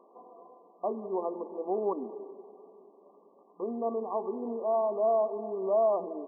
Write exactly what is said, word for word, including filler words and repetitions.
أيها المسلمون، إن من عظيم آلاء الله